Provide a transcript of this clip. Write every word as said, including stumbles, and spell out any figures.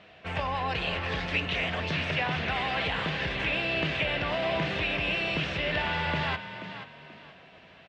Fuori, finché non ci si annoia, finché non finisce la...